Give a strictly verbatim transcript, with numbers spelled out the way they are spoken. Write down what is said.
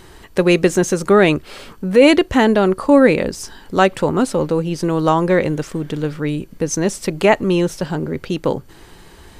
the way business is growing, they depend on couriers like Thomas, although he's no longer in the food delivery business, to get meals to hungry people.